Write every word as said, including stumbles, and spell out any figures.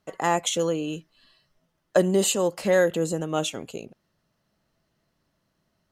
actually initial characters in the Mushroom Kingdom.